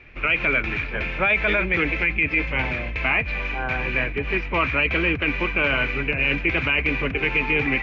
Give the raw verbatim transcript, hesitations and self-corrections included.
Tri-color mixer. Tri-color mixer. twenty-five kilograms uh, batch. Uh, and uh, this is for tri-color. You can put uh, empty the bag in twenty-five kilograms.